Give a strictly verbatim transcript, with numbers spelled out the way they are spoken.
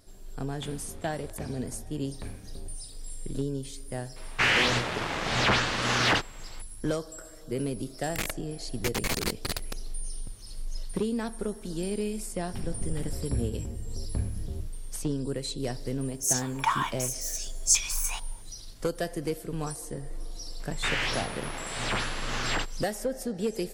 Am ajuns stareța mănăstirii, liniștea, loc de meditație și de reculegere. Prin apropiere se află o tânără femeie, singură și ea pe nume Tanti S, tot atât de frumoasă ca și o cadră. Dar soțul bietei